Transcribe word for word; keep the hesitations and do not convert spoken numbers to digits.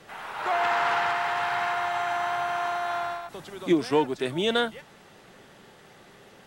E o jogo termina